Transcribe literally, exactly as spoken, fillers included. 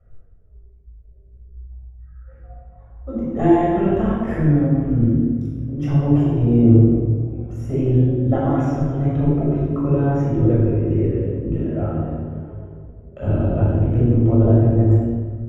Oddi ehm, con l'attack, mhmm, diciamo che, mhmm, se l la massa non è troppo piccola si dovrebbe vedere in generale. Uhm, dipende un po' dalla grandezza